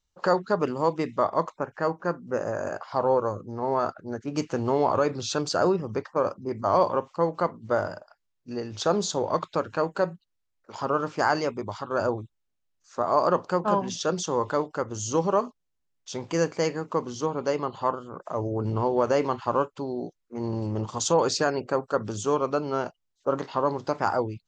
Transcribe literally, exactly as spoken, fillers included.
كوكب اللي هو بيبقى أكتر كوكب آه، حرارة، إن هو نتيجة إن هو قريب من الشمس أوي، فبيكتر بيبقى أقرب كوكب آه، للشمس، هو أكتر كوكب الحرارة فيه عالية، بيبقى حر أوي. فأقرب كوكب اه. للشمس هو كوكب الزهرة. عشان كده تلاقي كوكب الزهرة دايما حر، أو إن هو دايما حرارته من من خصائص يعني كوكب الزهرة ده إن درجة الحرارة مرتفعة أوي.